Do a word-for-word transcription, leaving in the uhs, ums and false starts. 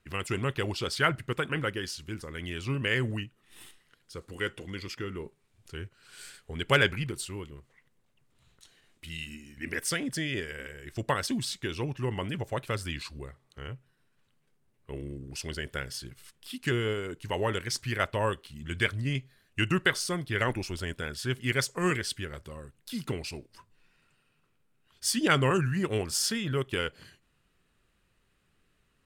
éventuellement chaos social, puis peut-être même la guerre civile, c'est la niaiseux, mais oui, ça pourrait tourner jusque-là. T'sais. On n'est pas à l'abri de ça, là. Puis les médecins, tu sais, euh, il faut penser aussi qu'eux autres, là, à un moment donné, il va falloir qu'ils fassent des choix, hein, aux soins intensifs. Qui, que, qui va avoir le respirateur, qui, le dernier, il y a deux personnes qui rentrent aux soins intensifs, il reste un respirateur. Qui qu'on sauve? S'il y en a un, lui, on le sait, là, que